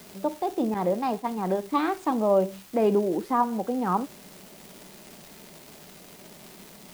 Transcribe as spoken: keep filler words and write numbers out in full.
Xúc tích từ nhà đứa này sang nhà đứa khác, xong rồi đầy đủ xong một cái nhóm